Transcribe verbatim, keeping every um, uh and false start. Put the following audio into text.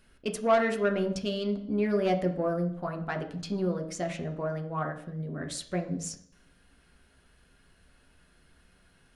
Its waters were maintained nearly at the boiling point by the continual accession of boiling water from numerous springs.